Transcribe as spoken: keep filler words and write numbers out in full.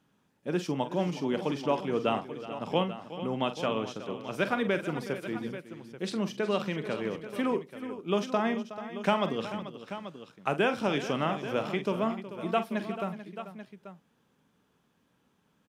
איזשהו מקום שהוא יכול לשלוח לי הודעה, נכון? לעומת שאר הרשתות. אז איך אני בעצם אוסף לידים? יש לנו שתי דרכים עיקריות, אפילו לא שתיים, כמה דרכים. הדרך הראשונה והכי טובה היא דף נחיתה.